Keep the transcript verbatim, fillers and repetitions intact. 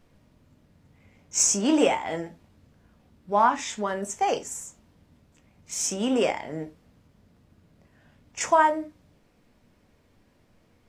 洗脸 wash one's face. 洗脸。穿